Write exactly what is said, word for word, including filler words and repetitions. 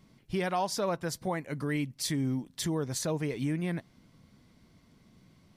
He had also at this point agreed to tour the Soviet Union.